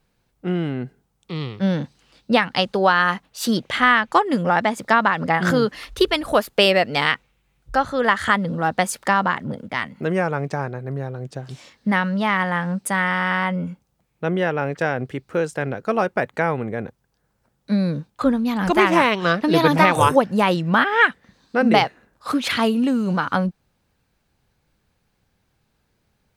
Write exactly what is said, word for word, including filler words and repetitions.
อืมอืมอืมอย่างไอตัวฉีดผ้าก็หนึ่งร้อยแปดสิบเก้าบาทเหมือนกันคือที่เป็นขวดสเปรย์แบบเนี้ยก็คือราคาหนึ่งร้อยแปดสิบเก้าบาทเหมือนกันน้ำยาล้างจานนะน้ำยาล้างจานน้ำยาล้างจานน้ำยาล้างจาน Piper Standard ก็หนึ่งร้อยแปดสิบเก้าเหมือนกันอ่ะอืมคือน้ำยาล้างจานก็ไม่แพงนะน้ำยาล้างจานขวดใหญ่มากแบบคือใช้ลืมอ่ะ